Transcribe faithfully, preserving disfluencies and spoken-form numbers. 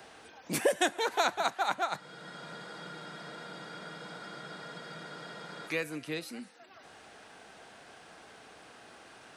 Gelsenkirchen?